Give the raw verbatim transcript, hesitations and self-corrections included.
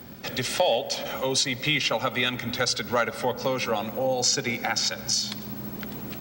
Default, O C P shall have the uncontested right of foreclosure on all city assets.